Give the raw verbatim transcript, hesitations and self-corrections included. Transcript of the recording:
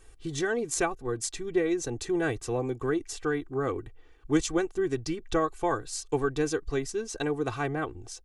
He journeyed southwards two days and two nights along the great straight road, which went through the deep dark forests, over desert places, and over the high mountains.